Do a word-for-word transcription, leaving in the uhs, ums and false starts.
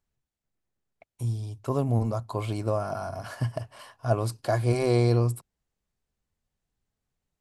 Y todo el mundo ha corrido a, a los cajeros.